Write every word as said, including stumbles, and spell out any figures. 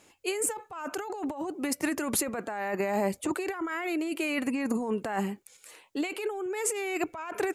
इन सब पात्रों को बहुत विस्तृत रूप से बताया गया है, चूँकि रामायण इन्हीं के इर्द गिर्द घूमता है। लेकिन उनमें से एक पात्र